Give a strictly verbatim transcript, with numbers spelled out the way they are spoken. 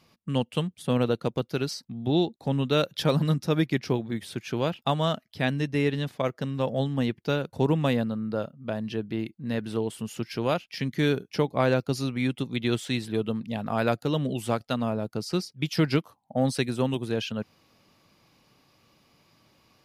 notum, sonra da kapatırız. Bu konuda çalanın tabii ki çok büyük suçu var ama kendi değerinin farkında olmayıp da korumayanın da bence bir nebze olsun suçu var. Çünkü çok alakasız bir YouTube videosu izliyordum. Yani alakalı mı, uzaktan alakasız. Bir çocuk on sekiz on dokuz yaşında